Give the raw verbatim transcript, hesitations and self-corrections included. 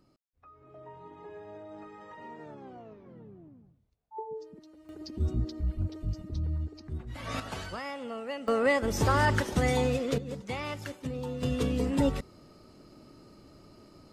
When marimba rhythms start to play, dance with me, make